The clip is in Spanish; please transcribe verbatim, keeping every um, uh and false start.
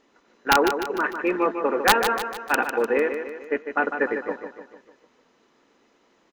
la última gema otorgada para poder ser parte de todo.